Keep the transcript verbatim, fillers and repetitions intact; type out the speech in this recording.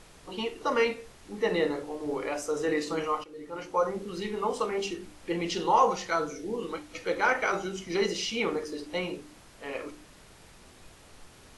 E também entender, né, como essas eleições norte-americanas podem, inclusive, não somente permitir novos casos de uso, mas pegar casos de uso que já existiam, né, que vocês têm é,